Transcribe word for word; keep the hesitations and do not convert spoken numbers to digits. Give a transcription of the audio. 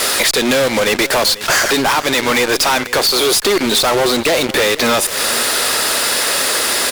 next to no money because I didn't have any money at the time because as a student I wasn't getting paid, and I